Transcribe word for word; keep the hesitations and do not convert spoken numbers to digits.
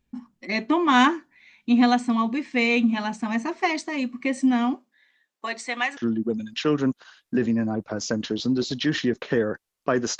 é, tomar em relação ao buffet, em relação a essa festa aí, porque senão pode ser mais... Women and children living in I P A S centres, and there's a duty of care by the